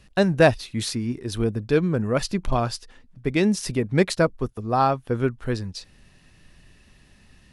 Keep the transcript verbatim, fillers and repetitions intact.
And that, you see, is where the dim and rusty past begins to get mixed up with the live, vivid present.